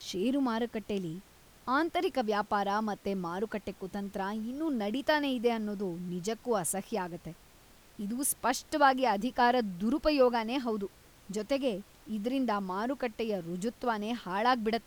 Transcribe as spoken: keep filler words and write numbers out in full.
ಷೇರು ಮಾರುಕಟ್ಟೆಲಿ ಆಂತರಿಕ ವ್ಯಾಪಾರ ಮತ್ತೆ ಮಾರುಕಟ್ಟೆ ಕುತಂತ್ರ ಇನ್ನೂ ನಡೀತಾನೇ ಇದೆ ಅನ್ನೋದು ನಿಜಕ್ಕೂ ಅಸಹ್ಯ ಆಗತ್ತೆ. ಇದು ಸ್ಪಷ್ಟವಾಗಿ ಅಧಿಕಾರದ್ ದುರುಪಯೋಗನೇ ಹೌದು, ಜೊತೆಗೆ ಇದ್ರಿಂದ ಮಾರುಕಟ್ಟೆಯ ಋಜುತ್ವನೇ ಹಾಳಾಗ್ಬಿಡತ್ತೆ.